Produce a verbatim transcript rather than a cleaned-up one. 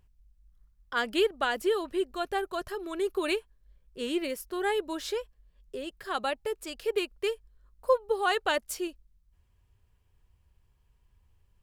আগের বাজে অভিজ্ঞতার কথা মনে করে এই রেস্তোরাঁয় বসে এই খাবারটা চেখে দেখতে খুব ভয় পাচ্ছি।